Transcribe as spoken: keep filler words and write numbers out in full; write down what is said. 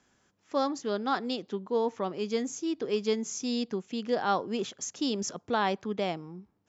firms will not need to go from agency to agency to figure out which schemes apply to them